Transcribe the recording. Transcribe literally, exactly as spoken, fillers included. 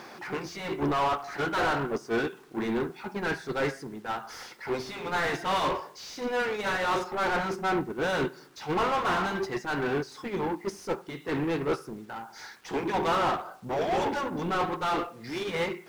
당시의 문화와 다르다라는 것을 우리는 확인할 수가 있습니다. 당시 문화에서 신을 위하여 살아가는 사람들은 정말로 많은 재산을 소유했었기 때문에 그렇습니다. 종교가 모든 문화보다 위에